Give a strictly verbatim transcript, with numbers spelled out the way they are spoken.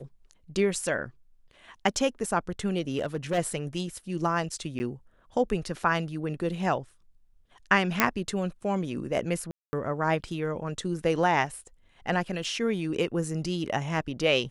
Dear Sir, I take this opportunity of addressing these few lines to you, hoping to find you in good health. I am happy to inform you that Miss Weaver arrived here on Tuesday last, and I can assure you it was indeed a happy day.